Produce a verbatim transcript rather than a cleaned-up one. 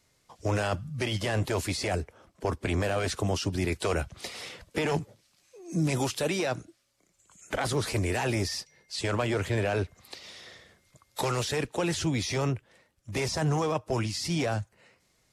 Una brillante oficial, por primera vez como subdirectora. Pero me gustaría, rasgos generales, señor Mayor General, conocer cuál es su visión de esa nueva policía